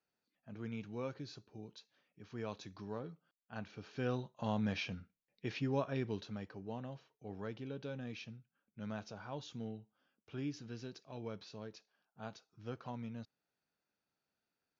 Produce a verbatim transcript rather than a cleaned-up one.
And we need worker support if we are to grow and fulfill our mission. If you are able to make a one-off or regular donation, no matter how small, please visit our website at The Communist.